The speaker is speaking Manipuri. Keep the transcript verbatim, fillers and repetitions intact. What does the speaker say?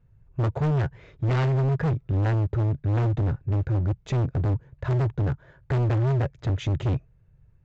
ꯃꯈꯣꯏꯅ ꯌꯥꯔꯤꯕꯃꯈꯩ ꯂꯟ ꯊꯨꯝ ꯂꯧꯗꯨꯅ ꯅꯤꯡꯊꯧꯒꯤ ꯆꯤꯡ ꯑꯗꯨ ꯊꯥꯗꯣꯛꯇꯨꯅ ꯀꯟꯗꯍꯥꯔꯗ ꯆꯪꯁꯤꯟꯈꯤ꯫